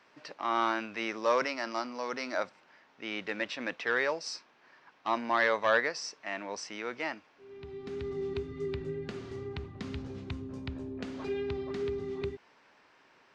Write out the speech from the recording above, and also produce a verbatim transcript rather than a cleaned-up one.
on the loading and unloading of the Dimension Materials. I'm Mario Vargas, and we'll see you again.